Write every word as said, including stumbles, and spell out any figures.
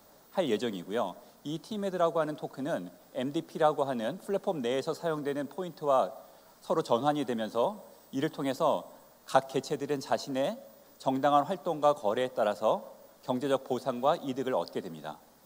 할 예정이고요. 이 티메드라고 하는 토큰은 엠디피라고 하는 플랫폼 내에서 사용되는 포인트와 서로 전환이 되면서 이를 통해서 각 개체들은 자신의 정당한 활동과 거래에 따라서 경제적 보상과 이득을 얻게 됩니다.